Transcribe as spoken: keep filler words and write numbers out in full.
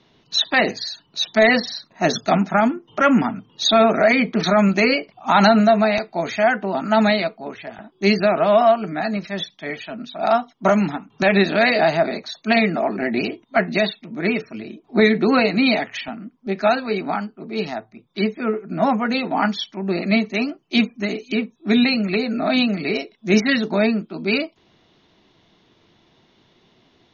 space. Space has come from Brahman. So right from the Anandamaya Kosha to Annamaya Kosha, these are all manifestations of Brahman. That is why I have explained already, but just briefly, we do any action because we want to be happy. If you, nobody wants to do anything, if they, if willingly, knowingly, this is going to be